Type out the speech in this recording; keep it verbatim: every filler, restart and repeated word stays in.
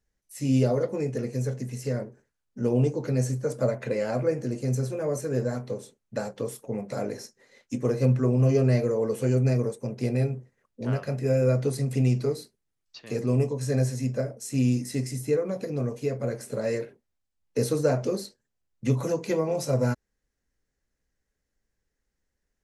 Si ahora con inteligencia artificial, lo único que necesitas para crear la inteligencia es una base de datos, datos como tales. Y por ejemplo, un hoyo negro o los hoyos negros contienen una Claro, cantidad de datos infinitos, que sí, es lo único que se necesita. Si, si existiera una tecnología para extraer esos datos, yo creo que vamos a dar